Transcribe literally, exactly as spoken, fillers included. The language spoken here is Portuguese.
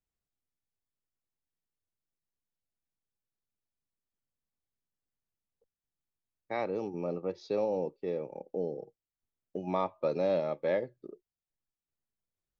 Caramba, mano, vai ser um, o quê? Um, um mapa, né, aberto?